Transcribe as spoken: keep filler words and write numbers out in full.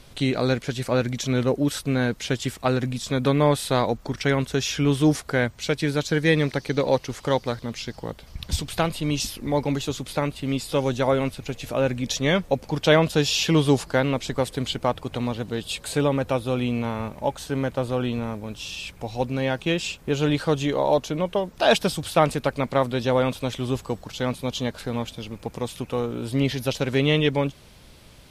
przeciwalergiczne do ustne, przeciwalergiczne do nosa, obkurczające śluzówkę, przeciwzaczerwieniom takie do oczu w kroplach na przykład. Substancje mogą być to substancje miejscowo działające przeciwalergicznie, obkurczające śluzówkę, na przykład w tym przypadku to może być ksylometazolina, oksymetazolina bądź pochodne jakieś. Jeżeli chodzi o oczy, no to też te substancje tak naprawdę działające na śluzówkę, obkurczające naczynia krwionośne, żeby po prostu to zmniejszyć zaczerwienienie bądź